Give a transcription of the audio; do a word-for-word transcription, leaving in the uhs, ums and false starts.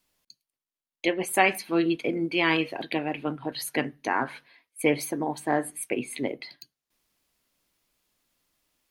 Dewisais fwyd Indiaidd ar gyfer fy nghwrs gyntaf, sef samosas sbeislyd.